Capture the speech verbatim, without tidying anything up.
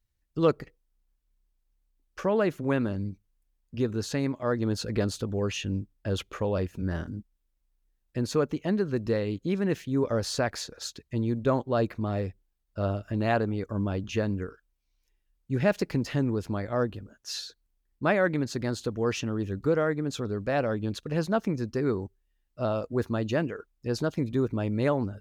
Look, pro-life women give the same arguments against abortion as pro-life men. And so at the end of the day, even if you are a sexist and you don't like my uh, anatomy or my gender, you have to contend with my arguments. My arguments against abortion are either good arguments or they're bad arguments, but it has nothing to do uh, with my gender. It has nothing to do with my maleness.